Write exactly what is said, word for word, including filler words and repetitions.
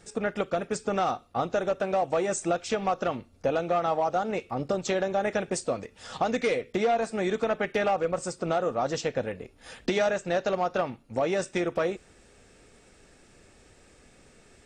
తీసుకున్నట్లు కనిపిస్తున్న అంతర్గతంగా వైఎస్ లక్ష్యం మాత్రం తెలంగాణ వాదాన్ని అంతం చేయడంగానే కనిపిస్తోంది. అందుకే టీఆర్ఎస్ ను ఇరుకున పెట్టేలా విమర్శిస్తున్నారు రాజశేఖర్ రెడ్డి. టీఆర్ఎస్ నేతలు మాత్రం వైఎస్ తీరుపై